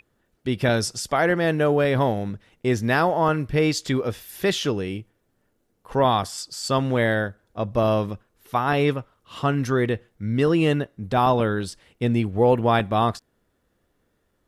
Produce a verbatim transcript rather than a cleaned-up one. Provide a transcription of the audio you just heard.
because Spider-Man No Way Home is now on pace to officially cross somewhere above five hundred million dollars in the worldwide box.